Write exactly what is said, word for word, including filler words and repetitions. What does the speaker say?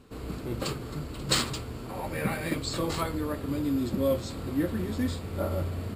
Oh man, I am so highly recommending these gloves. Have you ever used these? Uh,